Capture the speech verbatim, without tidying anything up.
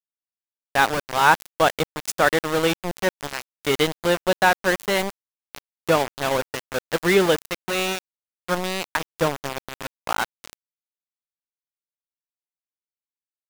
that would last. But if we started a relationship and I didn't live with that person, I don't know if it would. Realistically, for me, I don't know if it would last.